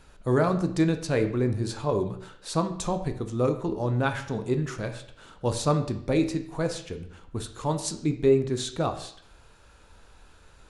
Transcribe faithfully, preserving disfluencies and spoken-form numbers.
Around the dinner table in his home, some topic of local or national interest or some debated question was constantly being discussed.